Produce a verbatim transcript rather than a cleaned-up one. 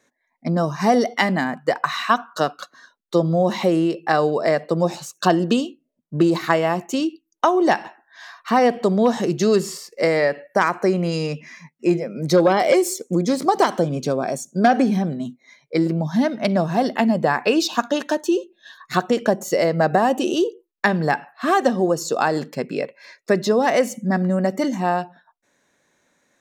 إنه هل أنا بدي أحقق طموحي أو طموح قلبي بحياتي أو لا. هاي الطموح يجوز تعطيني جوائز ويجوز ما تعطيني جوائز، ما بيهمني. المهم إنه هل أنا دا أعيش حقيقتي، حقيقة مبادئي أم لا؟ هذا هو السؤال الكبير. فالجوائز ممنونة لها